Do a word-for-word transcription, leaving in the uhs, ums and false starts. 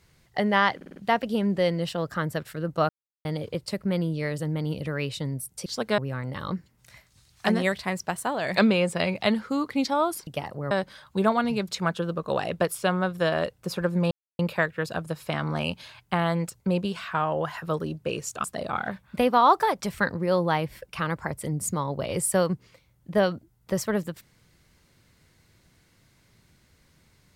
And that that became the initial concept for the book. And it, it took many years and many iterations to get like where we are now. A and New York Times bestseller. Amazing. And who, can you tell us? Get where uh, we don't want to give too much of the book away, but some of the, the sort of main characters of the family and maybe how heavily based on they are. They've all got different real life counterparts in small ways. So the the sort of the